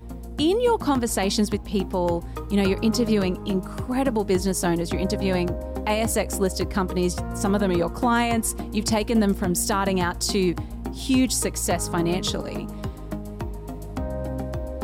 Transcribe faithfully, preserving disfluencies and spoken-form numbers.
In your conversations with people, you know, you're interviewing incredible business owners, you're interviewing A S X listed companies, some of them are your clients, you've taken them from starting out to huge success financially.